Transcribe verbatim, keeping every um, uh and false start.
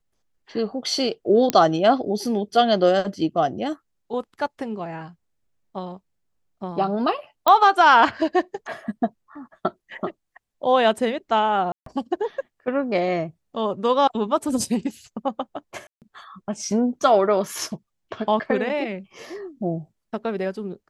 그 혹시 옷 아니야? 옷은 옷장에 넣어야지 이거 아니야? 옷 같은 거야. 어, 어. 양말? 어, 맞아. 어, 야, 재밌다. 그러게. 어, 너가 못 맞춰서 재밌어. 아, 진짜 어려웠어. 어, 닭갈비? 그래? 어. 잠깐만, 내가 좀